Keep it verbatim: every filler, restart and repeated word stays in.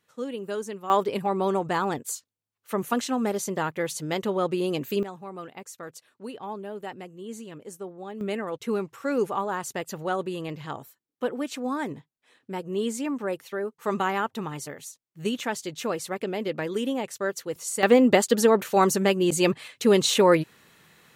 including those involved in hormonal balance. From functional medicine doctors to mental well-being and female hormone experts, we all know that magnesium is the one mineral to improve all aspects of well-being and health. But which one? Magnesium Breakthrough from Bioptimizers, the trusted choice recommended by leading experts with seven best-absorbed forms of magnesium to ensure you